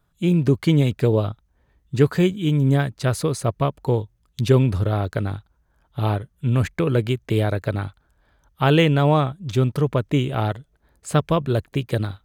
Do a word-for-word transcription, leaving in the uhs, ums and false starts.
ᱤᱧ ᱫᱩᱠᱤᱧ ᱟᱹᱭᱠᱟᱹᱣᱟ ᱡᱚᱠᱷᱮᱡ ᱤᱧ ᱤᱧᱟᱹᱜ ᱪᱟᱥᱚᱜ ᱥᱟᱯᱟᱵ ᱠᱚ ᱡᱚᱝ ᱫᱷᱚᱨᱟ ᱟᱠᱟᱱᱟ ᱟᱨ ᱱᱚᱥᱴᱚᱜ ᱞᱟᱹᱜᱤᱫ ᱛᱮᱭᱟᱨ ᱟᱠᱟᱱᱟ ᱾ ᱟᱞᱮ ᱱᱟᱶᱟ ᱡᱚᱱᱛᱨᱚᱯᱟᱹᱛᱤ ᱟᱨ ᱥᱟᱯᱟᱵ ᱞᱟᱹᱠᱛᱤᱜ ᱠᱟᱱᱟ ᱾